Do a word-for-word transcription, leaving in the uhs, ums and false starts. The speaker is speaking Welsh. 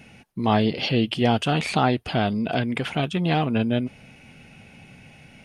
Mae heigiadau llau pen yn gyffredin iawn yn y